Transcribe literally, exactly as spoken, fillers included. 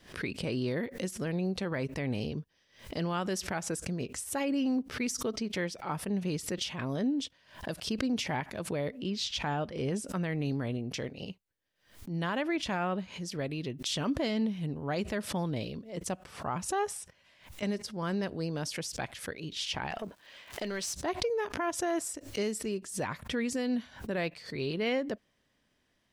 pre-K year is learning to write their name. And while this process can be exciting, preschool teachers often face the challenge of keeping track of where each child is on their name writing journey. Not every child is ready to jump in and write their full name. It's a process, and it's one that we must respect for each child. And respecting that process is the exact reason that I created the